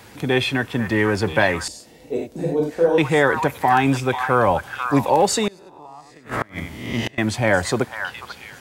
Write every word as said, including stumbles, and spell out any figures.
conditioner can do as a base. With curly hair, it defines the curl. We've also used Kim's hair, so the